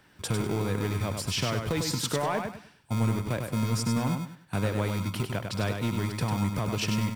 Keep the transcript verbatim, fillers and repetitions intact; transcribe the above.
to all that really helps the show. Please subscribe on whatever platform you're listening on. Uh, that way you'll be kept up to date every time we publish a new